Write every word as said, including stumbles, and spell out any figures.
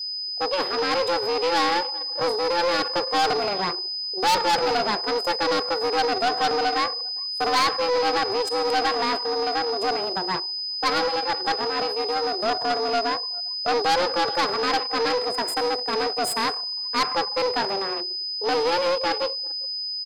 क्योंकि हमारी जो वीडियो है उस वीडियो में आपको कोड मिलेगा, दो कोड मिलेगा, कम से कम आपको वीडियो में दो कोड मिलेगा। शुरुआत में मिलेगा, बीच में मिलेगा, लास्ट में मिलेगा, मुझे नहीं पता कहाँ मिलेगा, बट हमारी वीडियो में दो कोड मिलेगा। उन दोनों कोड का हमारे कमेंट के सेक्शन में कमेंट के साथ आपको पिन कर देना है। मैं ये नहीं कहती